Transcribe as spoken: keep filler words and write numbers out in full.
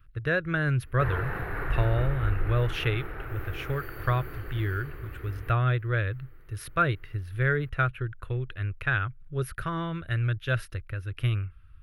The dead man's brother, tall and well-shaped, with a short-cropped beard which was dyed red, despite his very tattered coat and cap, was calm and majestic as a king.